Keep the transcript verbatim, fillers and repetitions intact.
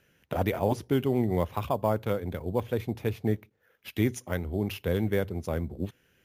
Da die Ausbildung junger Facharbeiter in der Oberflächentechnik stets einen hohen Stellenwert in seinem Beruf